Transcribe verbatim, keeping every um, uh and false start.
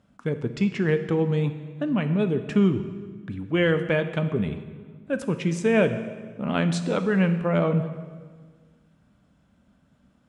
that the teacher had told me, and my mother too. Beware of bad company. That's what she said. But I'm stubborn and proud.